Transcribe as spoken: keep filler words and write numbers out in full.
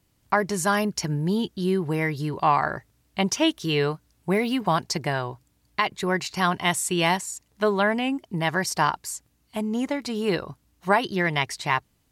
are designed to meet you where you are and take you where you want to go. At Georgetown S C S, the learning never stops, and neither do you. Write your next chapter.